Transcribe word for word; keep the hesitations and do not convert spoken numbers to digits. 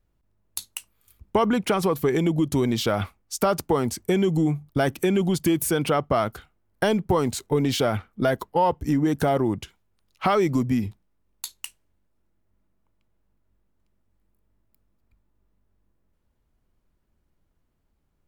Public transport for Enugu to Onitsha. Start point, Enugu, like Enugu State Central Park. End point, Onitsha, like up Iweka Road. How it go be?